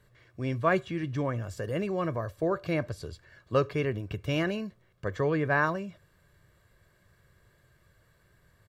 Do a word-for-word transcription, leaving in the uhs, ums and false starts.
We invite you to join us at any one of our four campuses located in Kittanning, Petrolia Valley,